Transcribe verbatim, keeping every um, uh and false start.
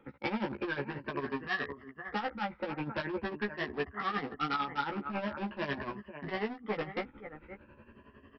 And irresistible dessert. Start by saving thirty-three percent with Prime on all body care and candles. Then get a fifty.